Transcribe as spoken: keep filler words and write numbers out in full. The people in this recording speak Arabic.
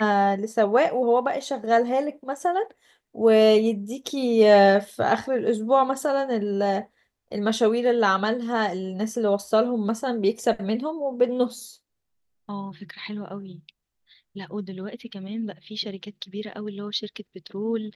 آه، لسواق وهو بقى يشغلها لك مثلا، ويديكي آه، في آخر الأسبوع مثلا ال- المشاوير اللي عملها، الناس اللي وصلهم مثلا بيكسب منهم وبالنص. اه، فكرة حلوة قوي. لا، ودلوقتي كمان بقى في شركات كبيرة قوي اللي هو شركة بترول